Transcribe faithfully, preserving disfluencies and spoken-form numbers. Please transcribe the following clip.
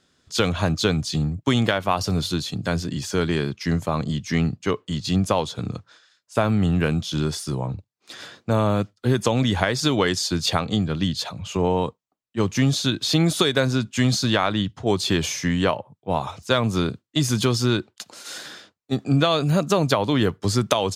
震撼震惊不应该发生的事情，但是以色列军方以军就已经造成了三名人质的死亡。那而且总理还是维持强硬的立场，说有军事心碎，但是军事压力迫切需要。哇，这样子意思就是你你知道他这种角度也不是道